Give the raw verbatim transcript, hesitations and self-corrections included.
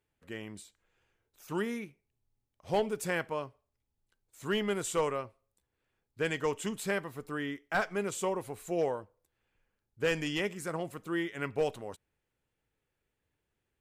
games. Three home to Tampa, three Minnesota. Then they go to Tampa for three, at Minnesota for four. Then the Yankees at home for three, and then Baltimore.